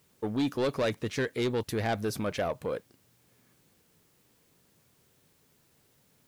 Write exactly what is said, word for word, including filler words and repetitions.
week look like that you're able to have this much output?